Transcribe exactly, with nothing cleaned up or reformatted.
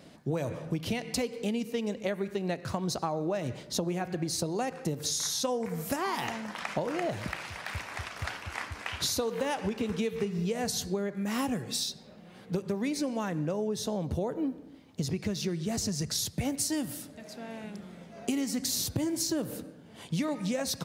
Well, we can't take anything and everything that comes our way, so we have to be selective so that, oh yeah, so that we can give the yes where it matters. The, the reason why no is so important is because your yes is expensive. That's right. It is expensive. Your yes